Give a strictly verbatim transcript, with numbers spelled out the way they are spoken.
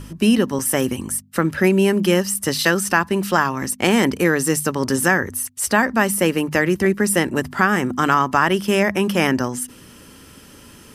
beatable savings. From premium gifts to show-stopping flowers and irresistible desserts, start by saving thirty-three percent with Prime on all body care and candles.